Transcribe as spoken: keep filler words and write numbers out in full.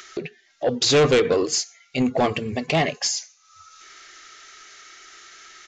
observables in quantum mechanics.